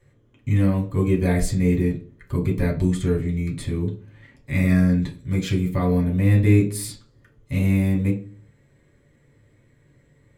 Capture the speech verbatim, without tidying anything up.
you know, go get vaccinated, go get that booster if you need to, and make sure you follow on the mandates and make